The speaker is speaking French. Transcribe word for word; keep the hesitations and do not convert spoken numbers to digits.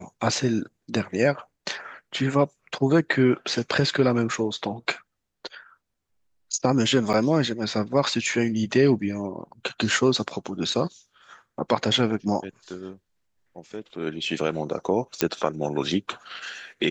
à celle dernière, tu vas trouver que c'est presque la même chose. Donc, ça me gêne vraiment et j'aimerais savoir si tu as une idée ou bien quelque chose à propos de ça à partager avec moi. fait, euh, en fait, euh, je suis vraiment d'accord. C'est totalement logique. Et